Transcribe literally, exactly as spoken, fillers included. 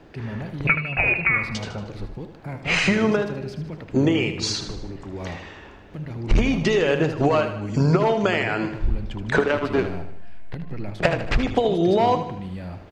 di mana ia menyampaikan bahwa smartphone tersebut akan human needs. He did what no man could ever do. And people love